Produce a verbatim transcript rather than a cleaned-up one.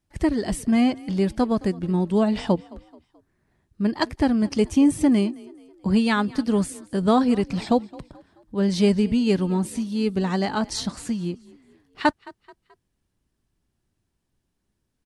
أكثر الأسماء اللي ارتبطت بموضوع الحب. من أكثر من ثلاثين سنة وهي عم تدرس ظاهرة الحب والجاذبية الرومانسية بالعلاقات الشخصية، حتى